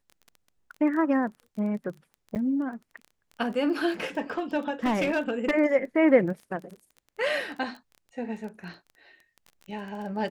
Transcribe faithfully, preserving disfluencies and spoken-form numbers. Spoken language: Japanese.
コペンハーゲンは、えっと、デンマーク。あ、デンマークだ。今度またはい。違うのスウで。ェーデン、スウェーデンの下です。あ、そうかそうか。いやー、まあ